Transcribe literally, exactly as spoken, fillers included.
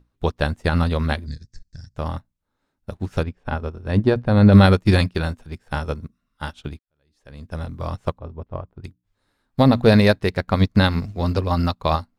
potenciál nagyon megnőtt. Tehát a, a huszadik század az egyértelműen, de már a tizenkilencedik század második fele is szerintem ebbe a szakaszba tartozik. Vannak olyan értékek, amit nem gondol annak a